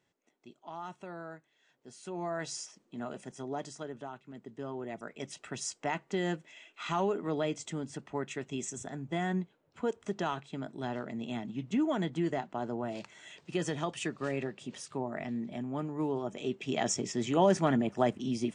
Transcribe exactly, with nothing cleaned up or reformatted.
the author, the source, you know, if it's a legislative document, the bill, whatever, its perspective, how it relates to and supports your thesis, and then put the document letter in the end. You do want to do that, by the way, because it helps your grader keep score. And, and one rule of A P essays is you always want to make life easy